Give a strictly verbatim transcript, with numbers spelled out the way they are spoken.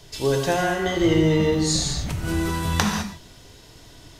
What time it is?